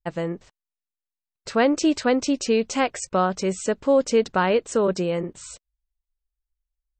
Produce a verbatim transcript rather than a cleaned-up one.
twenty twenty-two TechSpot is supported by its audience.